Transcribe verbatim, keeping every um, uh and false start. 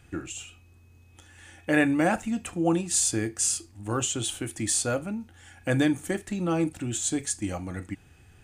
years. And in Matthew twenty-six, verses fifty-seven, and then fifty-nine through sixty, I'm going to be